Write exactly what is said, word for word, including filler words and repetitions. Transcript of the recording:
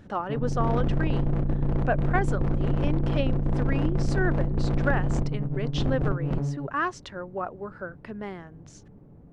thought it was all a dream, but presently in came three servants dressed in rich liveries, who asked her what were her commands.